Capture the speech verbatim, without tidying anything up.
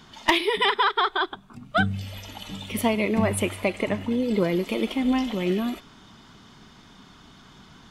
Because I don't know what's expected of me. Do I look at the camera? Do I not?